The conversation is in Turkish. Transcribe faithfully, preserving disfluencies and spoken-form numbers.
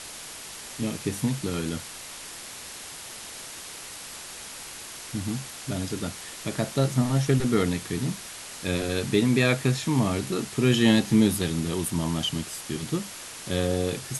Ya kesinlikle öyle. Hı hı, bence de. Bak hatta sana şöyle bir örnek vereyim. Ee, benim bir arkadaşım vardı. Proje yönetimi üzerinde uzmanlaşmak istiyordu. Ee, kız